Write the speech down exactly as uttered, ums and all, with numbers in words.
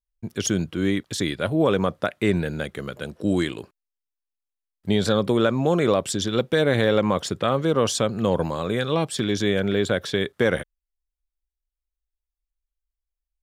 syntyi siitä huolimatta ennennäkemätön kuilu. Niin sanotuille monilapsisille perheille maksetaan Virossa normaalien lapsilisien lisäksi perhe